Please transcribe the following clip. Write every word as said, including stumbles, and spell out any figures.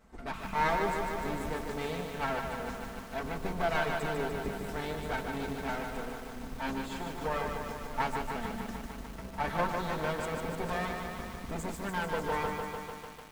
The house is the main character. Everything that I do frames that main character, and it should work as a frame. I hope you learned something today. This is Fernando Wong.